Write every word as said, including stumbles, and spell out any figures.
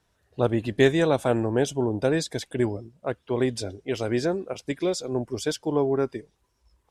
La Viquipèdia la fan només voluntaris que escriuen, actualitzen i revisen articles en un procés col·laboratiu.